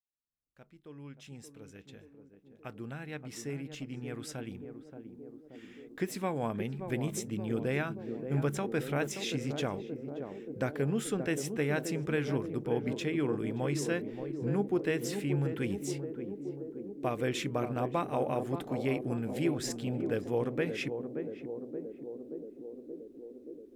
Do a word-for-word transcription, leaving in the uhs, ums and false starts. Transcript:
Capitolul cincisprezece. Adunarea bisericii din Ierusalim. Câțiva oameni veniți din Iudeea învățau pe frați și ziceau: dacă nu sunteți tăiați împrejur după obiceiul lui Moise, nu puteți fi mântuiți. Pavel și Barnaba au avut cu ei un viu schimb de vorbe și